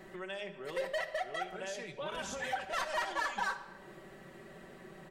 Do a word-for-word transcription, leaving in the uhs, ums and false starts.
Renee? Really? Really, Renee? What is she? What is she?